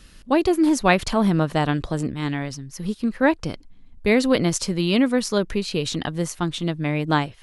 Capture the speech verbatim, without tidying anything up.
Why doesn't his wife tell him of that unpleasant mannerism so he can correct it? Bears witness to the universal appreciation of this function of married life.